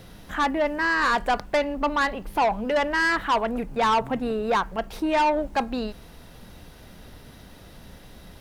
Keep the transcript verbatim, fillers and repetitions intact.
ค่ะเดือนหน้าอาจจะเป็นประมาณอีกสองเดือนหน้าค่ะวันหยุดยาวพอดีอยากมาเที่ยวกระบี่